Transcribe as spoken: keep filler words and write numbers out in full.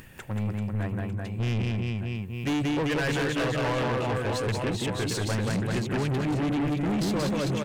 twenty nineteen. The organizers of our Fest is going to be reading resources